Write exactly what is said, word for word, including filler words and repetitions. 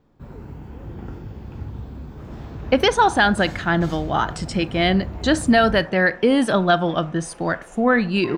If this all sounds like kind of a lot to take in, just know that there is a level of this sport for you.